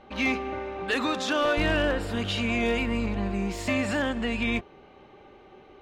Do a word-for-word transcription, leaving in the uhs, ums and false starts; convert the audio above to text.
بگو جای اسم کیه می نویسی زندگی